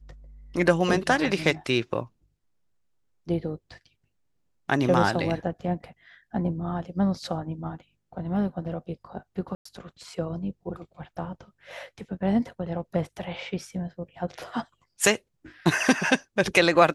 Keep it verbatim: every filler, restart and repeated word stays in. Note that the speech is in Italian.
I di documentari tutto di che genere, tipo? di tutto. Tipo. Cioè mi sono Animali? guardati anche animali, ma non so animali. Animali quando ero piccola, più costruzioni pure ho guardato. Tipo, presente quelle robe trashissime sugli altai. Sì, perché le guardo